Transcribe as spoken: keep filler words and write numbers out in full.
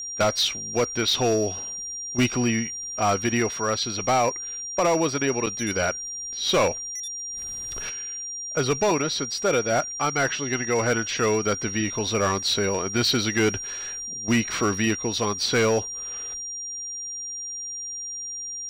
that's what this whole weekly uh, video for us is about, but I wasn't able to do that. So, as a bonus, instead of that, I'm actually going to go ahead and show that the vehicles that are on sale, and this is a good week for vehicles on sale.